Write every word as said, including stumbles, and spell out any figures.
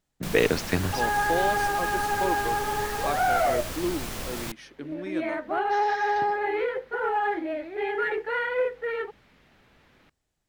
Beeros-dienas. Fos agus fógus acha ar glún a rís I mbliana.